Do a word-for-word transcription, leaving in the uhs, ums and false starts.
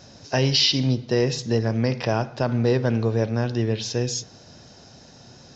Haiximites de la Meca també van governar diverses.